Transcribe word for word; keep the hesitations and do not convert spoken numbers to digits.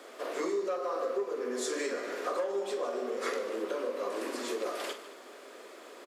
ရိုးရိုးသားသားနဲ့ပုံမှန်နဲ့ဆွေးနေတာအကောင်းဆုံးဖြစ်ပါလိမ့်မယ်ဆိုတော့တော့တာဘူးစီချက်က